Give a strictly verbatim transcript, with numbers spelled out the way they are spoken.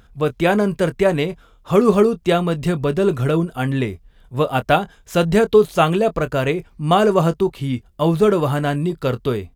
व त्यानंतर त्याने हळूहळू त्यामध्ये बदल घडवून आणले व आता सध्या तो चांगल्या प्रकारे मालवाहतूक ही अवजड वाहनांनी करतोय.